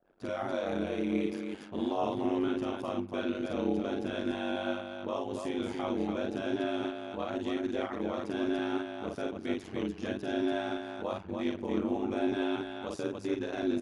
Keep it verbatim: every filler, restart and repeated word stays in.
تعاليت اللهم تقبل توبتنا واغسل حوبتنا وأجب دعوتنا وثبت حجتنا واهد قلوبنا وسدد ألسنتنا